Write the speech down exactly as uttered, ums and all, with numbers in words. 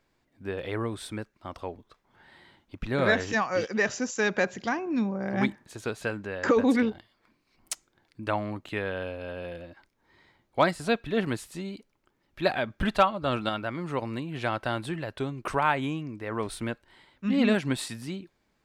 de Aerosmith, entre autres. Et puis là, Version, euh, euh, versus euh, Patsy Cline ou euh... Oui, c'est ça, celle de cool. Patsy Cline. Donc, euh... ouais, c'est ça. Puis là, je me suis dit... Puis là, plus tard, dans, dans, dans la même journée, j'ai entendu la tune Crying d'Aerosmith. Puis mm-hmm. là, je me suis dit,